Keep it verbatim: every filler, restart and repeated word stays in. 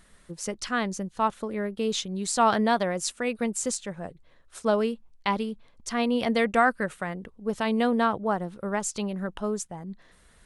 at times and thoughtful irrigation, you saw another as fragrant sisterhood, Floey, Eddie, Tiny, and their darker friend, with I know not what of arresting in her pose then.